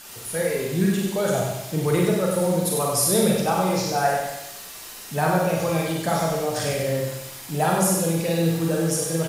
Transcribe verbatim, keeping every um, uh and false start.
יוטיוב כל הזמן. אם בונים את הפלטפורמה בצורה מסוימת, למה יש לייק? למה אתה יכול להגיד ככה ולא אחרת? למה סרטונים כאלה מקודמים סרטונים